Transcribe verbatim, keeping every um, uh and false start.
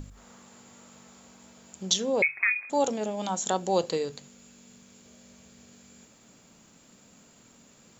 джой трансформеры у нас работают